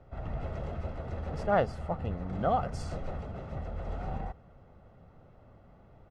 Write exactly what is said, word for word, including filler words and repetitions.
This guy is fucking nuts.